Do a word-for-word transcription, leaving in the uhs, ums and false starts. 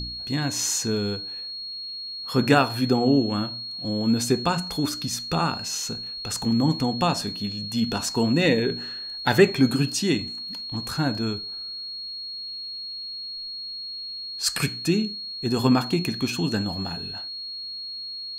bien ce regard vu d'en haut, hein, on ne sait pas trop ce qui se passe, parce qu'on n'entend pas ce qu'il dit, parce qu'on est avec le grutier, en train de scruter et de remarquer quelque chose d'anormal.